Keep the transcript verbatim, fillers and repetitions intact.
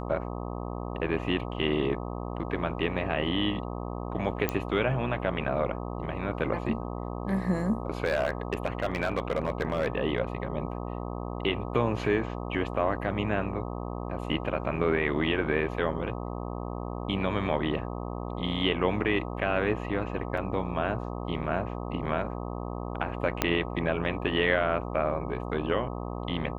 Es decir, que tú te mantienes ahí como que si estuvieras en una caminadora, imagínatelo así. Uh-huh. O sea, estás caminando pero no te mueves de ahí básicamente. Entonces yo estaba caminando así tratando de huir de ese hombre y no me movía. Y el hombre cada vez se iba acercando más y más y más hasta que finalmente llega hasta donde estoy yo y me